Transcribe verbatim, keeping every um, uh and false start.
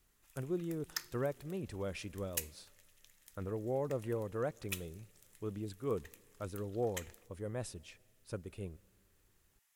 And will you direct me to where she dwells? And the reward of your directing me will be as good as the reward of your message, said the king.